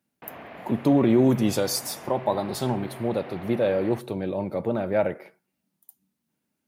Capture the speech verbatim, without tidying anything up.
Kultuuriuudisest propagandasõnumiks muudetud videojuhtumil on ka põnev järg.